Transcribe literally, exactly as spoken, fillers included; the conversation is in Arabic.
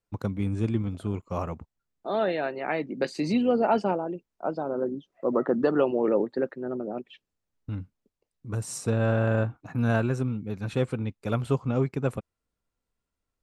ما كان بينزل لي من زور كهربا. اه يعني عادي، بس زيزو أز- ازعل عليه، ازعل على زيزو، ببقى كداب لو لو قلت لك ان انا ما زعلتش. مم. بس آه، احنا لازم، انا شايف ان الكلام سخن قوي كده.